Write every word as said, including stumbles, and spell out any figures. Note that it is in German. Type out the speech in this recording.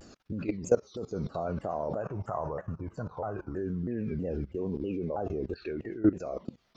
Im Gegensatz zur zentralen Verarbeitung verarbeiten dezentral Ölmühlen in der Region regional hergestellte Ölsorten.